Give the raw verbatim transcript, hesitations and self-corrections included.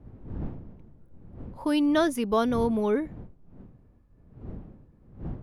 শূন্য জীৱন অ মোৰ